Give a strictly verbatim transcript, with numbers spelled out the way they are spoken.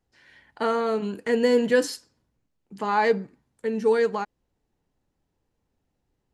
Um, and then just vibe, enjoy life.